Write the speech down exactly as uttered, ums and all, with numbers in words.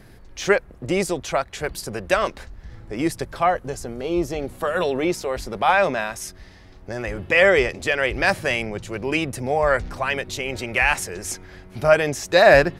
trip, diesel truck trips to the dump. They used to cart this amazing fertile resource of the biomass, and then they would bury it and generate methane, which would lead to more climate-changing gases. But instead,